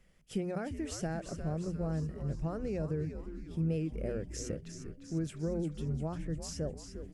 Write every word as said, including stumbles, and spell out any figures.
King Arthur sat upon the one, and upon the other he made Eric sit, who was robed in watered silk,